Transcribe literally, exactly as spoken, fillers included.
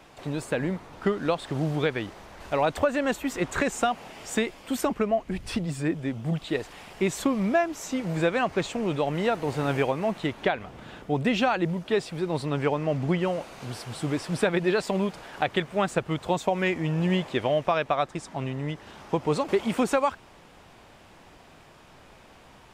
qui ne s'allume que lorsque vous vous réveillez. Alors la troisième astuce est très simple, c'est tout simplement utiliser des boules qui est. Et ce, même si vous avez l'impression de dormir dans un environnement qui est calme. Bon, déjà, les boules qui est, si vous êtes dans un environnement bruyant, vous, vous, vous savez déjà sans doute à quel point ça peut transformer une nuit qui est vraiment pas réparatrice en une nuit reposante. Mais il faut savoir